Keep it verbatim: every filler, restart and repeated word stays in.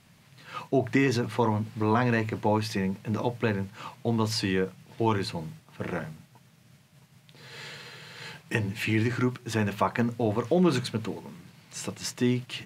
Ook deze vormen belangrijke bouwstenen in de opleiding omdat ze je horizon verruimen. In vierde groep zijn de vakken over onderzoeksmethoden. Statistiek,